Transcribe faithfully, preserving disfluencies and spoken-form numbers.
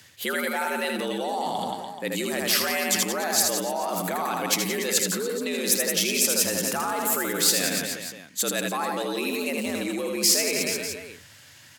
hearing about it in the law, that you had transgressed the law of God, but you hear this good news that Jesus has died for your sins, so that by believing in him you will be saved.